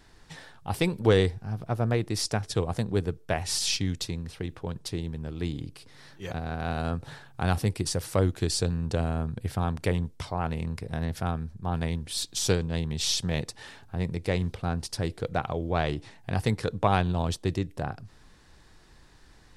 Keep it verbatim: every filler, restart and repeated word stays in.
I think we're, have, have I made this stat up? I think we're the best shooting three-point team in the league. Yeah. Um, and I think it's a focus, and um, if I'm game planning, and if I'm, my name's, surname is Schmidt, I think the game plan to take that away. And I think by and large they did that.